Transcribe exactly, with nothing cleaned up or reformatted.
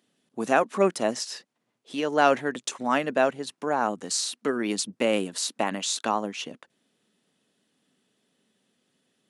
Without protest, he allowed her to twine about his brow the spurious bay of Spanish scholarship.